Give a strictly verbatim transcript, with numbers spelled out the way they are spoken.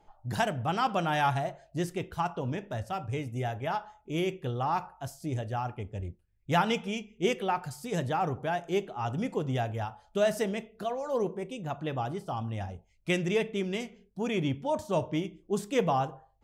घर बना बनाया है जिसके खातों में पैसा भेज दिया गया एक लाख अस्सी हजार के करीब, यानी कि एक लाख अस्सी हजार रुपया एक आदमी को दिया गया। तो ऐसे में करोड़ों रुपए की घपलेबाजी सामने आई। केंद्रीय टीम ने पूरी रिपोर्ट सौंपी। उसके बाद